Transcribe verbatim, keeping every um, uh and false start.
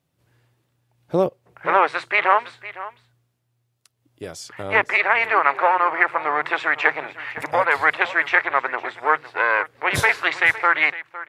Hello. Hello, is this Pete Holmes? Pete Holmes? Yes. Um, yeah, Pete, how you doing? I'm calling over here from the rotisserie chicken. You bought a rotisserie chicken oven that was worth, uh, well, you basically saved thirty-eight